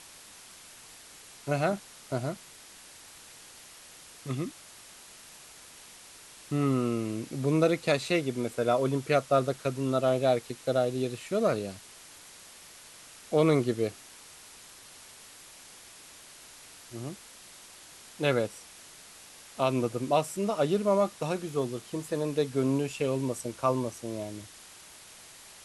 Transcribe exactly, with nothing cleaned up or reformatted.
Hı hı. Hı hı. Hı hı. Hmm. Bunları ke- şey gibi mesela olimpiyatlarda kadınlar ayrı erkekler ayrı yarışıyorlar ya. Onun gibi. Hı hı. Evet. Anladım. Aslında ayırmamak daha güzel olur. Kimsenin de gönlü şey olmasın, kalmasın yani.